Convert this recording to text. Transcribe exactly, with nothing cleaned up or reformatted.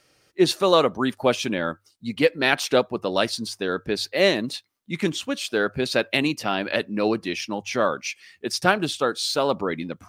is fill out a brief questionnaire. You get matched up with a licensed therapist, and you can switch therapists at any time at no additional charge. It's time to start celebrating the